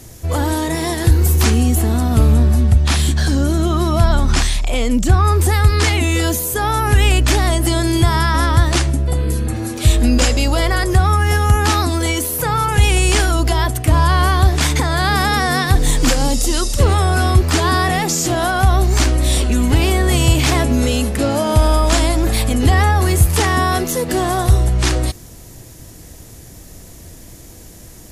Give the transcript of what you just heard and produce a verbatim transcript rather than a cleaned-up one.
What else is on? Ooh, oh. And don't tell me you're sorry, cause you're not. Baby, when I know you're only sorry you got caught. Ah, but you put on quite a show. You really had me going, and now it's time to go.